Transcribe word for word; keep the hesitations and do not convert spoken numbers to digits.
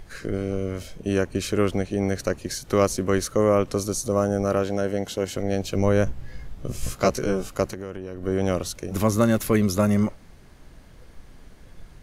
i jakichś różnych innych takich sytuacji boiskowych, ale to zdecydowanie na razie największe osiągnięcie moje w, kate w kategorii jakby juniorskiej. Dwa zdania twoim zdaniem